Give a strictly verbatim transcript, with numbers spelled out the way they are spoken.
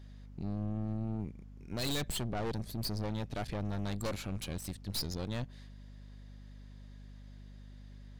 Mm, najlepszy Bayern w tym sezonie trafia na najgorszą Chelsea w tym sezonie.